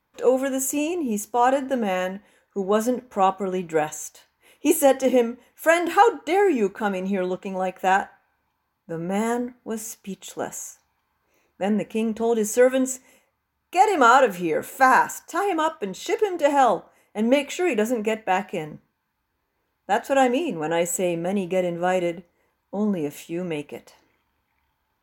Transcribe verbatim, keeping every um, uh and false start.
over the scene, he spotted the man who wasn't properly dressed. He said to him, "Friend, how dare you come in here looking like that?" The man was speechless. Then the king told his servants, "Get him out of here, fast. Tie him up and ship him to hell, and make sure he doesn't get back in." That's what I mean when I say many get invited, only a few make it.